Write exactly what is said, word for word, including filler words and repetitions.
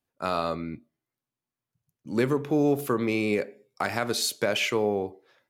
Um, Liverpool, for me, I have a special